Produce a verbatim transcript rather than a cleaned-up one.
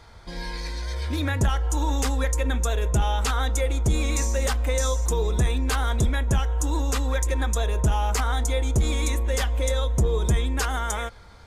नी मैं डाकू एक नंबर दा हां जेड़ी चीज ते आखे ओ खो लेना नी मैं डाकू एक नंबर दा हां जेड़ी चीज ते आखे ओ खो लेना।